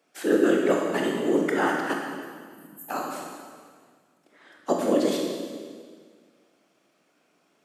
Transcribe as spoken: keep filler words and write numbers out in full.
Vögel docken einen hohen Grad an, auf, obwohl sich